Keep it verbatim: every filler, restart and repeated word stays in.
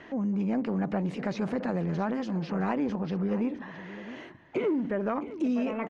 on diguem que una planificació feta de les hores, uns horaris, o com se volia dir, perdó, i